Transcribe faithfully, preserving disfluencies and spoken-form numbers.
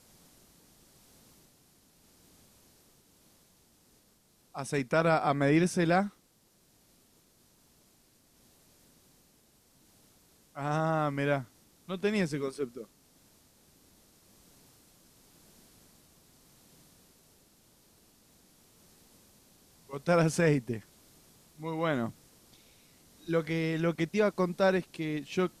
Aceitar a, a medírsela. Ah, mirá. No tenía ese concepto. Botar aceite. Muy bueno. Lo que, lo que te iba a contar es que yo